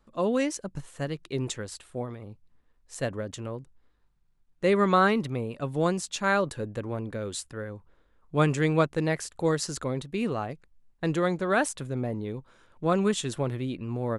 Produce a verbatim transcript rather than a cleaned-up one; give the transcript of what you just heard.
Always a pathetic interest for me," said Reginald. "They remind me of one's childhood that one goes through, wondering what the next course is going to be like, and during the rest of the menu, one wishes one had eaten more